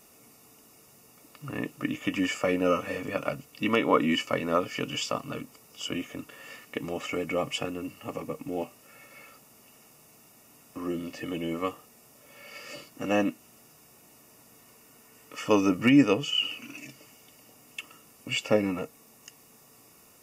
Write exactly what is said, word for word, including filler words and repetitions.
Right, but you could use finer or heavier. You might want to use finer if you're just starting out, so you can get more thread wraps in and have a bit more room to manoeuvre. And then for the breathers, just tying it